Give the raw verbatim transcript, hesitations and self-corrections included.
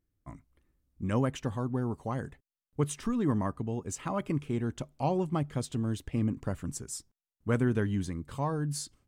No extra hardware required. What's truly remarkable is how I can cater to all of my customers' payment preferences. Whether they're using cards,